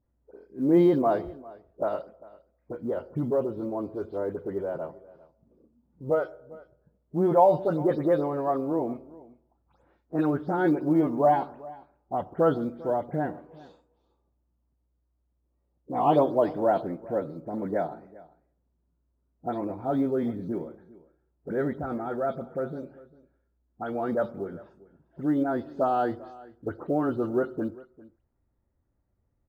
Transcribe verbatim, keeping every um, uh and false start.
Me and my, uh, yeah, two brothers and one sister. I had to figure that out. But we would all of a sudden get together in one room, and it was time that we would wrap our presents for our parents. Now, I don't like wrapping presents. I'm a guy. I don't know how you ladies do it, but every time I wrap a present, I wind up with three nice sides, the corners are ripped, and